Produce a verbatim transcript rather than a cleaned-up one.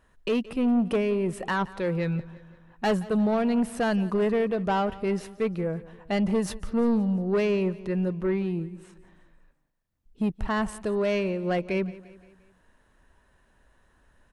aching gaze after him, as the morning sun glittered about his figure and his plume waved in the breeze. He passed away like a